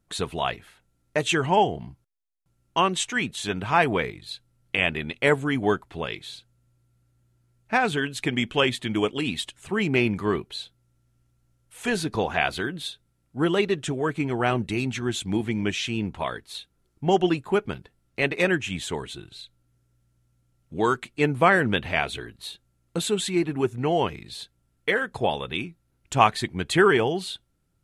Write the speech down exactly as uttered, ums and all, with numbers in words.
of life, at your home, on streets and highways, and in every workplace. Hazards can be placed into at least three main groups. Physical hazards, related to working around dangerous moving machine parts, mobile equipment, and energy sources. Work environment hazards, associated with noise, air quality, toxic materials,